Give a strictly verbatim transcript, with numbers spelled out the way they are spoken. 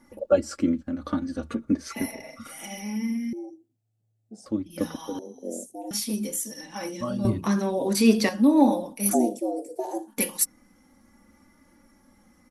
大好きみたいな感じだったんですけど。へえ。そういっいや、たところで。素晴らしいです。はい。あの、はい。あの、おじいちゃんの英はい。才教育があってこそ